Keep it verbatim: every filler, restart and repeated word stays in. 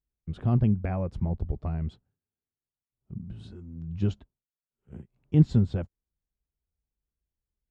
counting ballots multiple times, just instance after